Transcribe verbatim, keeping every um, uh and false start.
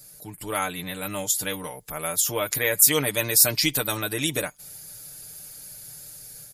culturali nella nostra Europa. La sua creazione venne sancita da una delibera